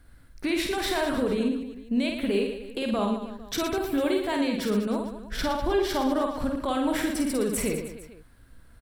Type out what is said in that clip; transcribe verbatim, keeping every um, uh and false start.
কৃষ্ণসার হরিণ, নেকড়ে এবং ছোট ফ্লোরিকানের জন্য সফল সংরক্ষণ কর্মসূচি চলছে।